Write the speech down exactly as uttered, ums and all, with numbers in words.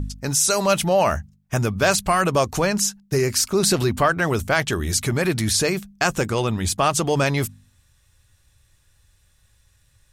and so much more. And the best part about Quince, they exclusively partner with factories committed to safe, ethical, and responsible manufacturing.